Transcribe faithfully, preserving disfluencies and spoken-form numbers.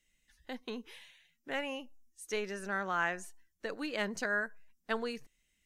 many, many stages in our lives that we enter and we